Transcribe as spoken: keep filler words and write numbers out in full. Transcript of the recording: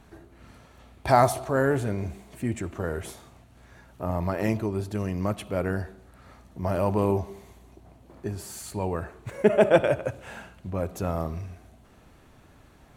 Past prayers and future prayers. Uh, my ankle is doing much better. My elbow is slower. But um,